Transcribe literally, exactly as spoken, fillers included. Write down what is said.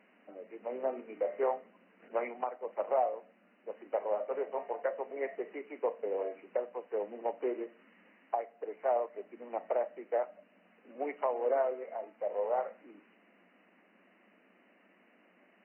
Es decir, no hay una limitación, no hay un marco cerrado. Los interrogatorios son por casos muy específicos, pero el fiscal José Domingo Pérez ha expresado que tiene una práctica muy favorable a interrogar y